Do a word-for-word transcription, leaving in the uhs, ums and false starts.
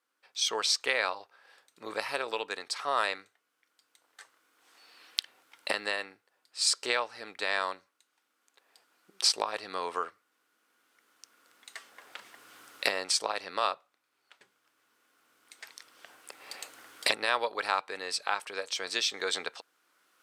source scale, move ahead a little bit in time, and then scale him down, slide him over, and slide him up. And now what would happen is after that transition goes into place,